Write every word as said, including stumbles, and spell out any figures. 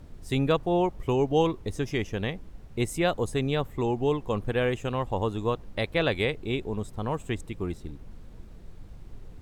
Singapore floorball এছ'চিয়েশ্যনে এছিয়া-অচেনিয়া floorball কনফেডাৰেশ্যনৰ সহযোগত একেলগে এই অনুষ্ঠানৰ সৃষ্টি কৰিছিল।